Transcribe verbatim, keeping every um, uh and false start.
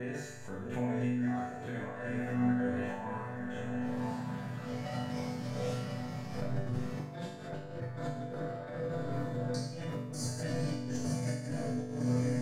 This for twenty.